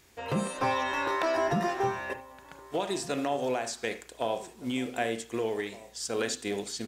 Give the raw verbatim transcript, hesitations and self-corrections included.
What is the novel aspect of New Age Glory Celestial Symphony?